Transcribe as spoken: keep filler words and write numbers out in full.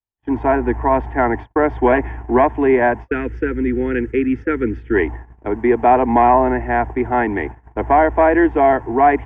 side of the Crosstown Expressway, roughly at South seventy-one and eighty-seventh Street. That would be about a mile and a half behind me. The firefighters are right